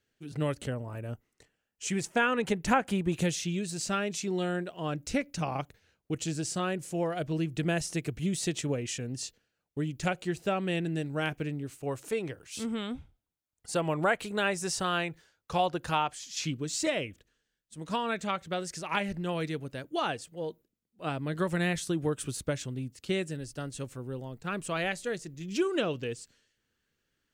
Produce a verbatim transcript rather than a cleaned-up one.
it was North Carolina. She was found in Kentucky because she used a sign she learned on TikTok, which is a sign for, I believe, domestic abuse situations, where you tuck your thumb in and then wrap it in your four fingers. Mm-hmm. Someone recognized the sign, called the cops. She was saved. So McCall and I talked about this because I had no idea what that was. Well, uh, my girlfriend Ashley works with special needs kids and has done so for a real long time. So I asked her, I said, did you know this?